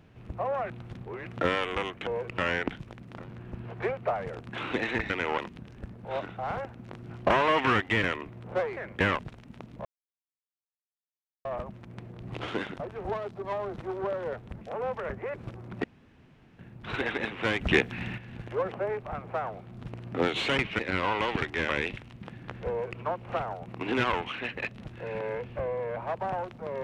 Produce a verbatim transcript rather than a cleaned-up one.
Alright. Uh, a little bit tired. Still tired? Anyone. Well, huh? All over again. Hey. Yeah. Uh, I just wanted to know if you were all over again. Thank you. You're safe and sound. Uh, safe uh, all over again, eh? Uh, not sound. No. uh, uh, how about... Uh,